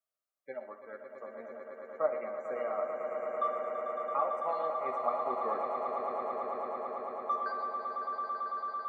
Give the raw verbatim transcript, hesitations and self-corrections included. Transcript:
Didn't work there for some reason. Try it again. Say, uh, how tall is Michael Jordan?